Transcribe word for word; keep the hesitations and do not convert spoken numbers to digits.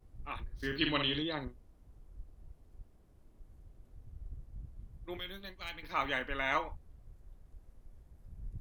อ่ะซื้อพิมพ์วันนี้หรือยังรู้ไหมเรื่องนั้นกลายเป็นข่าวใหญ่ไปแล้ว